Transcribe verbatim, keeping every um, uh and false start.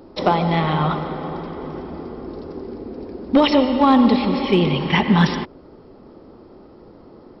by now. What a wonderful feeling that must be.